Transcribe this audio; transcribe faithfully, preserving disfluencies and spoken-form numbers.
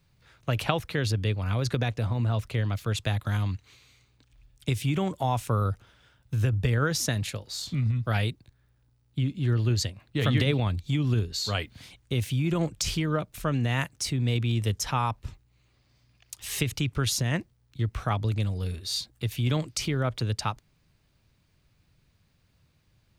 Like healthcare is a big one. I always go back to home healthcare, my first background. If you don't offer the bare essentials, mm-hmm. right, you, you're losing. Yeah, from day one, you lose. Right. If you don't tier up from that to maybe the top fifty percent, you're probably going to lose. If you don't tier up to the top